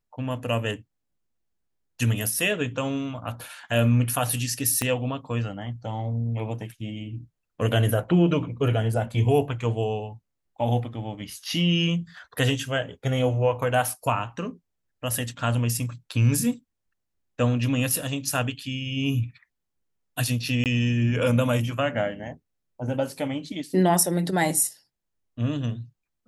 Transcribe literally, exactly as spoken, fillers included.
como a prova é de manhã cedo, então a- é muito fácil de esquecer alguma coisa, né? Então eu vou ter que organizar tudo, organizar que roupa que eu vou, qual roupa que eu vou vestir, porque a gente vai, que nem eu vou acordar às quatro para sair de casa umas cinco e quinze. Então de manhã a gente sabe que a gente anda mais devagar, né? Mas é basicamente isso. Nossa, muito mais. Uhum.